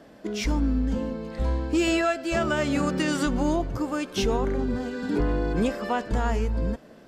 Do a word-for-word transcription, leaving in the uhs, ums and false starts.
Темный, ее делают из буквы черной, не хватает